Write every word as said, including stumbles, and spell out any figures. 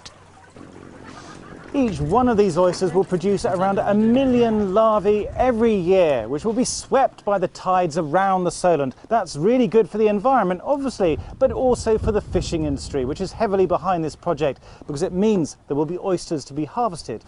Each one of these oysters will produce around a million larvae every year, which will be swept by the tides around the Solent. That's really good for the environment, obviously, but also for the fishing industry, which is heavily behind this project, because it means there will be oysters to be harvested